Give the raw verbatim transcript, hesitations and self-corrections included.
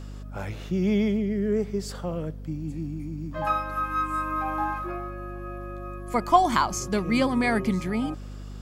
I hear his heartbeat. For Coalhouse, the real American dream